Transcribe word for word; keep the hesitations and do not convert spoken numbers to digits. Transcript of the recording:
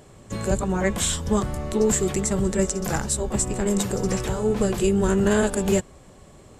kemarin waktu syuting Samudra Cinta. So pasti kalian juga udah tahu bagaimana kegiatan